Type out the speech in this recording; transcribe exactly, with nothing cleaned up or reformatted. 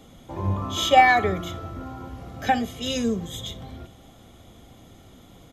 shattered, confused.